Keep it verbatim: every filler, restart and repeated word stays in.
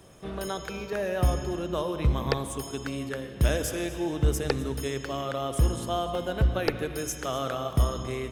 मना की जय आतुर दौरी महासुख दी जय, जैसे कूद सिंधु के पारा, सुरसा बदन पैठ बिस्तारा आगे